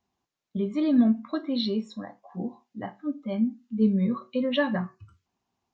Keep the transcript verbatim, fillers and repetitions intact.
Les éléments protégés sont la cour, la fontaine, les murs et le jardin.